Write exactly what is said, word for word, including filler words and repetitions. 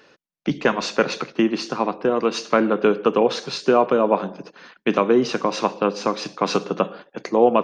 Pikemas perspektiivis tahavad teadlased välja töötada oskusteabe ja vahendid, mida veisekasvatajad saaksid kasutada, et loomad